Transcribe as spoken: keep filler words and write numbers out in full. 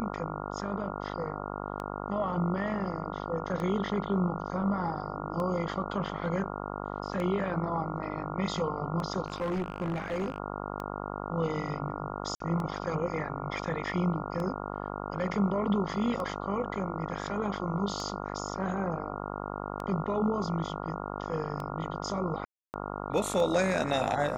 كان سبب في نوعا ما في تغيير فكر المجتمع إن هو يفكر في حاجات سيئة نوعا ما. يعني ماشي هو ممثل قوي وكل حاجة وممثلين محتر يعني محترفين وكده، ولكن برضو في أفكار كان بيدخلها في النص بحسها بتبوظ مش بت مش بتصلح. بص والله انا ع-